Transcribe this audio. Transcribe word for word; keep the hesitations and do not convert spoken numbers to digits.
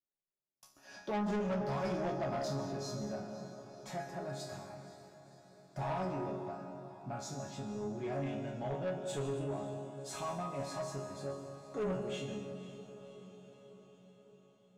또 한 질문은 다 이루었다 말씀하셨습니다. 테텔레스타이, 다 이루었다 말씀하시므로 우리 안에 있는 모든 저주와 사망의 사슬에서 끊어주시는